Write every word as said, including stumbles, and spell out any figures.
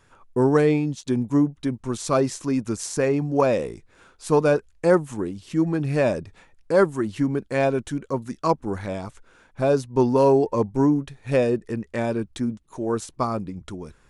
arranged and grouped in precisely the same way, so that every human head, every human attitude of the upper half, has below a brute head and attitude corresponding to it.